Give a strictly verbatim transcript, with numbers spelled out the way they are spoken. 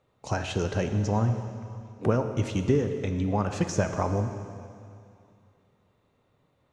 Clash of the Titans line? Well, if you did and you want to fix that problem,